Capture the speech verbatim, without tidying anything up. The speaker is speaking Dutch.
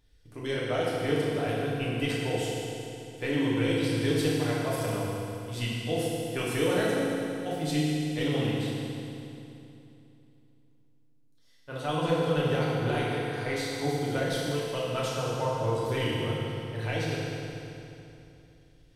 Ik probeer er buiten beeld te blijven in dicht bos. Veluwebreed is het beeld zichtbaar afgenomen. Je ziet of heel veel herten, of je ziet helemaal niks. En dan gaan we nog even door naar Jacob Leijden. Hij is hoofdbedrijfsvoerder van het Nationaal Park Hoge Veluwe. En hij zegt: